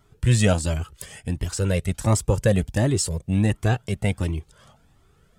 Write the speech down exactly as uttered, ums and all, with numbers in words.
Plusieurs heures. Une personne a été transportée à l'hôpital et son état est inconnu.